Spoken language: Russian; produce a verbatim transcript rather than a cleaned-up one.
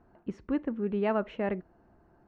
испытываю ли я вообще оргазм.